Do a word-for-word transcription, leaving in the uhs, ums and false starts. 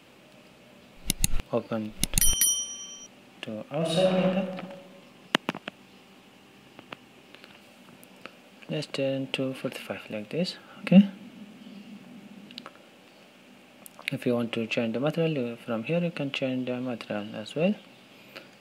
open to outside like that. Let's turn to forty-five like this. Okay, if you want to change the material from here, you can change the material as well.